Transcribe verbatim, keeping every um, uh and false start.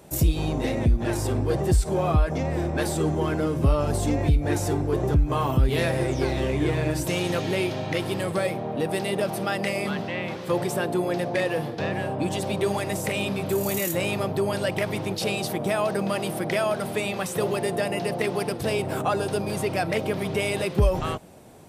Team, then you messing with the squad. Mess with one of us, you be messing with them all. Yeah, yeah, yeah. Staying up late, making it right, living it up to my name. Focused on doing it better. You just be doing the same, you doing it lame. I'm doing like everything changed. Forget all the money, forget all the fame. I still would've done it if they would've played all of the music I make every day. Like whoa.